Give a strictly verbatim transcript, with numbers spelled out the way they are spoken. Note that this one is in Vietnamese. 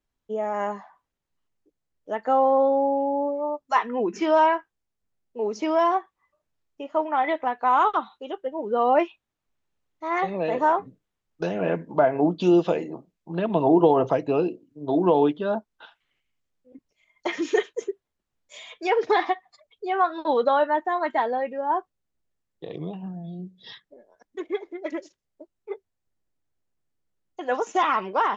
Thì à, là câu bạn ngủ chưa? Ngủ chưa? Thì không nói được là có, vì lúc đấy ngủ rồi. Ha, đáng phải lẽ không? đáng lẽ bạn ngủ chưa phải, nếu mà ngủ rồi là phải gửi ngủ rồi chứ. Nhưng mà nhưng mà ngủ rồi mà sao mà trả lời được? Vậy mới hay. Nó xàm quá à.